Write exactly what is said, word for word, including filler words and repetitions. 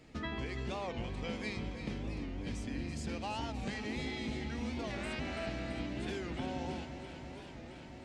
Et quand notre vie ici sera finie, nous danserons sûrement